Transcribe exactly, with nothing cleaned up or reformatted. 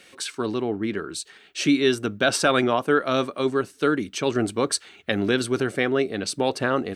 for little readers. She is the best-selling author of over thirty children's books and lives with her family in a small town in